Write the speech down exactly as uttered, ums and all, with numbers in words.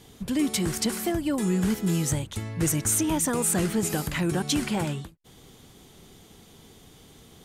Bluetooth to fill your room with music. Visit c s l sofas dot co dot u k.